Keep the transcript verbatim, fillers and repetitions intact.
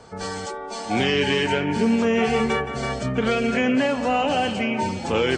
मेरे रंग में रंगने वाली